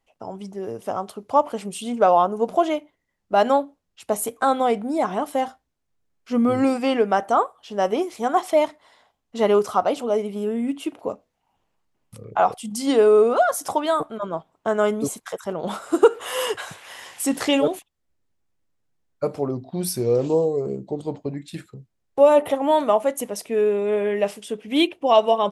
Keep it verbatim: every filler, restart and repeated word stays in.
J'avais envie de faire un truc propre et je me suis dit, je vais avoir un nouveau projet. Bah non, je passais un an et demi à rien faire. Je me Mm. levais le matin, je n'avais rien à faire. J'allais au travail, je regardais des vidéos YouTube, quoi. Alors tu te dis, euh, ah, c'est trop bien. Non, non, un an et demi, c'est très très long. C'est très long. Là, pour le coup, c'est vraiment euh, contre-productif, quoi. Ouais, clairement, mais en fait, c'est parce que la fonction publique, pour avoir un